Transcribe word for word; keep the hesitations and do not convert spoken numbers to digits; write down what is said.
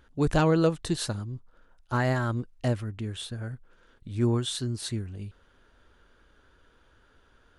With our love to Sam, I am ever, dear sir, yours sincerely,